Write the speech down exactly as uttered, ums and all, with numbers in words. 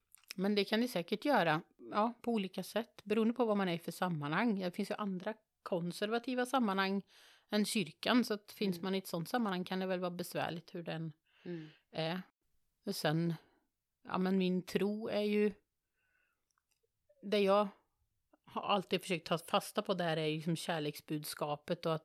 Men det kan ni säkert göra ja, på olika sätt beroende på vad man är i för sammanhang. Det finns ju andra konservativa sammanhang än kyrkan, så att finns mm. man i ett sånt sammanhang kan det väl vara besvärligt hur den mm. är. Och sen, ja men min tro är ju, det jag har alltid försökt ta fasta på där är ju liksom kärleksbudskapet och att